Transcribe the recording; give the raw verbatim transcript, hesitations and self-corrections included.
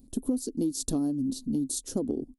To cross it needs time and needs trouble.